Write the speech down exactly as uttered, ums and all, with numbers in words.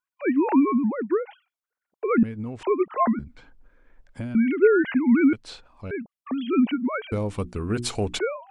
made no further comment, and in a very few minutes I presented myself at the Ritz Hotel.